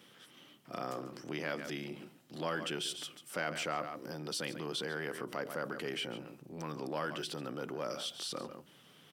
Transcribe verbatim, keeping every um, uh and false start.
Um, we have the largest fab shop in the Saint Louis area for pipe fabrication, one of the largest in the Midwest. So